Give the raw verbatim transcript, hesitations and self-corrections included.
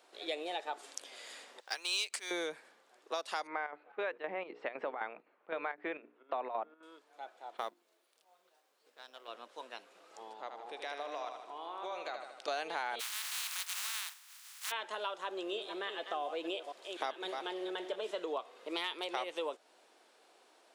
อย่างนี้แหละครับอันนี้คือเราทำมาเพื่อจะให้แสงสว่างเพิ่มมากขึ้นต่อหลอดครับครับครับการเอาหลอดมาพ่วงกันครับคือการเอาหลอดพ่วงกับตัวต้านทานถ้าถ้าเราทำอย่างนี้ใช่ไหมต่อไปอย่างนี้มันมันมันจะไม่สะดวกใช่ไหมฮะไม่ไม่สะดวก